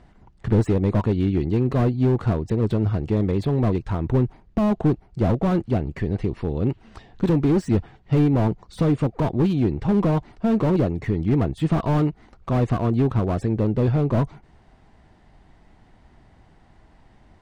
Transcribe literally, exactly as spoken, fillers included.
佢表示，美國嘅議員應該要求正在進行嘅美中貿易談判包括有關人權嘅條款。佢仲表示，希望說服國會議員通過香港人權與民主法案。該法案要求華盛頓對香港